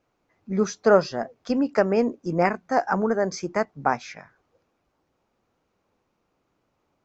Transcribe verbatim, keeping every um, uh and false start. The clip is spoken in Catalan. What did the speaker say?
Llustrosa, químicament inerte amb una densitat baixa.